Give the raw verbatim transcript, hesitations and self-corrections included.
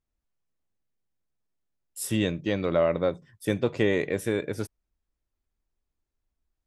Sí, entiendo, la verdad. Siento que ese, eso